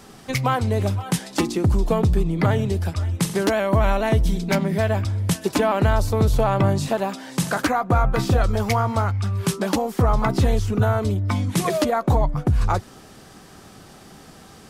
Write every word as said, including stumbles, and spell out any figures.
It's my nigga. Chichi cool company, my nigga. Me rare I like it, na me header. It's your now son so I'm on shudder. Kakraba be shirt me huama. Me home from my chain tsunami. If you are caught, I